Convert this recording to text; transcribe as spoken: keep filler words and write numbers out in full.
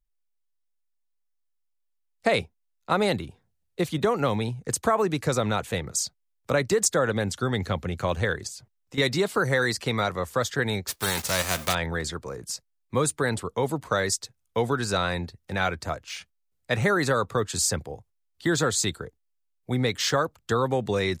Hey, I'm Andy. If you don't know me, it's probably because I'm not famous. But I did start a men's grooming company called Harry's. The idea for Harry's came out of a frustrating experience I had buying razor blades. Most brands were overpriced, overdesigned, and out of touch. At Harry's, our approach is simple. Here's our secret. We make sharp, durable blades